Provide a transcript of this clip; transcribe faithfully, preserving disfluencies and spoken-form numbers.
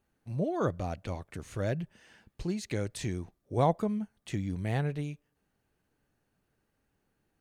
more about Doctor Fred, please go to welcome to humanity